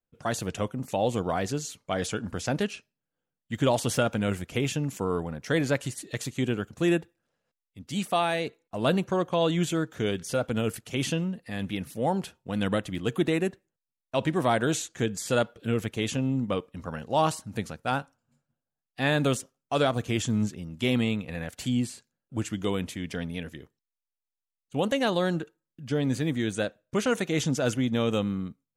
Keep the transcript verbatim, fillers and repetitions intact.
the price of a token falls or rises by a certain percentage. You could also set up a notification for when a trade is ex- executed or completed. In DeFi, a lending protocol user could set up a notification and be informed when they're about to be liquidated. L P providers could set up a notification about impermanent loss and things like that. And there's other applications in gaming and N F Ts, which we go into during the interview. So one thing I learned during this interview is that push notifications as we know them